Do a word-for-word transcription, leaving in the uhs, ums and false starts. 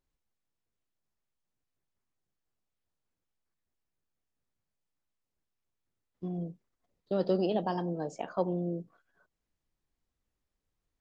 Ừ. Nhưng mà tôi nghĩ là ba lăm người sẽ không